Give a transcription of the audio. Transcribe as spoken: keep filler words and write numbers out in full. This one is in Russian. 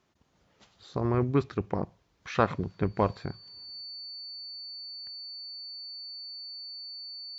Самая быстрая по шахматная партия.